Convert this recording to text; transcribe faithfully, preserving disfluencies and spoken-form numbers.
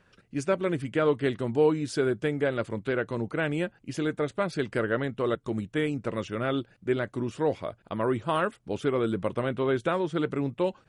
y está planificado que el convoy se detenga en la frontera con Ucrania y se le traspase el cargamento al Comité Internacional de la Cruz Roja. A Marie Harf, vocera del Departamento de Estado, se le preguntó